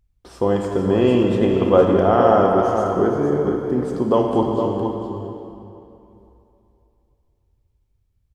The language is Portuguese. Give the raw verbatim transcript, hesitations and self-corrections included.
Opções também, de renda variável, essas coisas, tem que estudar um pouquinho.